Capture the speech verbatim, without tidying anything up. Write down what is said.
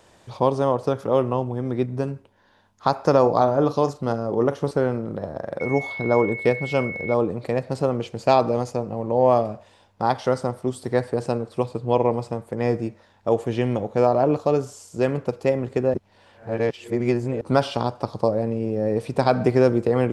الحوار زي ما قلت لك في الاول ان هو مهم جدا. حتى لو على الاقل خالص ما بقولكش مثلا آه، روح لو الامكانيات مثلا لو الامكانيات مثلا مش مساعده مثلا، او اللي هو معكش مثلا فلوس تكفي مثلا انك تروح تتمرن مثلا في نادي او في جيم او كده، على الاقل خالص زي ما انت بتعمل كده. بلاش في بيجي اتمشى حتى خطأ يعني. في تحدي كده بيتعمل